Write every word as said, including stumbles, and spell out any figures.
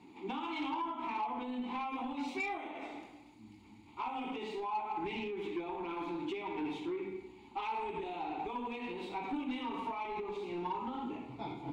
Not in our power, but in the power of the Holy Spirit. I learned this a lot many years ago when I was in the jail ministry. I would uh, go witness. I put them in on Friday, go see them on Monday.